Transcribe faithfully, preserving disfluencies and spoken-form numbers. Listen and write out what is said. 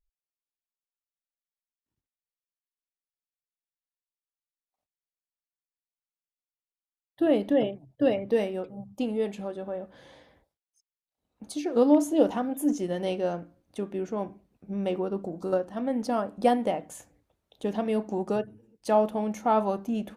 对对对对，有订阅之后就会有。其实俄罗斯有他们自己的那个，就比如说美国的谷歌，他们叫 Yandex，就他们有谷歌交通 travel 地图，